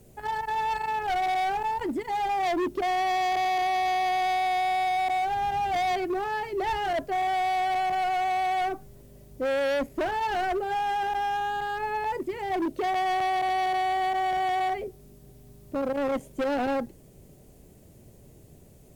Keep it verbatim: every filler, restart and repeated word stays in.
Простят